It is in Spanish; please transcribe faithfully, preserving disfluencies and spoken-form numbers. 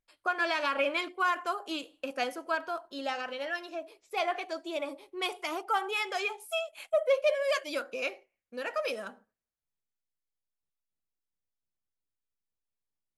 Cuando le agarré en el cuarto y está en su cuarto y le agarré en el baño y dije, sé lo que tú tienes, me estás escondiendo. Y yo, sí, es que no me digas. Y yo, ¿qué? ¿No era comida?